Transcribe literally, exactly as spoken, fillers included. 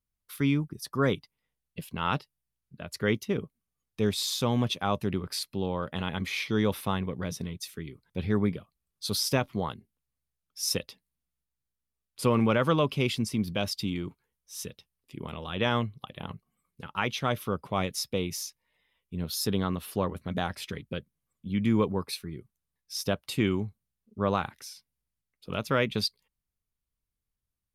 for you, it's great. If not, that's great too. There's so much out there to explore, and I'm sure you'll find what resonates for you. But here we go. So step one, sit. So in whatever location seems best to you, sit. If you want to lie down, lie down. Now, I try for a quiet space, you know, sitting on the floor with my back straight, but you do what works for you. Step two, relax. So that's right. Just